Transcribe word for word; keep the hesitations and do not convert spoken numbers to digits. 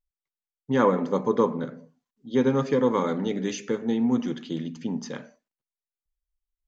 "Miałem dwa podobne; jeden ofiarowałem niegdyś pewnej młodziutkiej Litwince."